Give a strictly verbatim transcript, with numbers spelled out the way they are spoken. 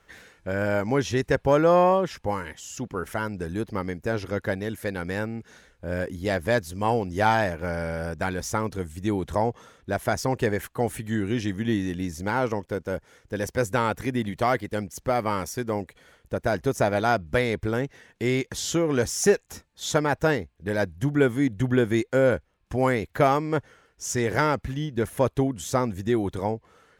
Euh, moi, j'étais pas là. Je suis pas un super fan de lutte, mais en même temps, je reconnais le phénomène. Euh, il y avait du monde hier euh, dans le centre Vidéotron. La façon qu'il avait configuré, j'ai vu les, les images. Donc, tu as l'espèce d'entrée des lutteurs qui était un petit peu avancée. Donc, total, tout, ça avait l'air bien plein. Et sur le site, ce matin, de la W W E point com, c'est rempli de photos du centre Vidéotron.